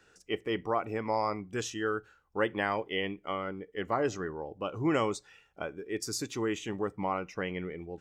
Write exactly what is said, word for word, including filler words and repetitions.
if they brought him on this year right now in an advisory role. But who knows? Uh, it's a situation worth monitoring, and, and we'll